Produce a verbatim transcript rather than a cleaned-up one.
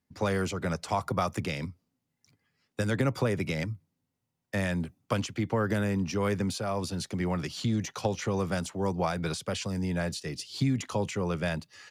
players are going to talk about the game. Then they're going to play the game. And a bunch of people are going to enjoy themselves. And it's going to be one of the huge cultural events worldwide, but especially in the United States, huge cultural event